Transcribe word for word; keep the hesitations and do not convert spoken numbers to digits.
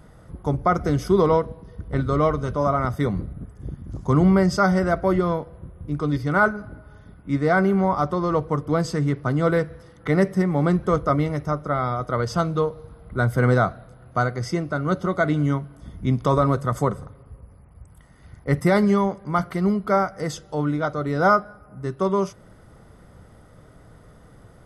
comparten su dolor, el dolor de toda la nación, con un mensaje de apoyo incondicional y de ánimo a todos los portuenses y españoles que en este momento también están atravesando la enfermedad, para que sientan nuestro cariño y toda nuestra fuerza. Este año, más que nunca, es obligatoriedad de todos